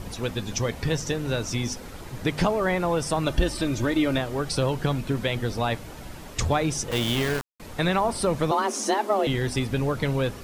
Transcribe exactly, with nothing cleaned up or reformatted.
It's with the Detroit Pistons, as he's the color analyst on the Pistons radio network, so he'll come through Bankers Life twice a year. And then also for the last several years, he's been working with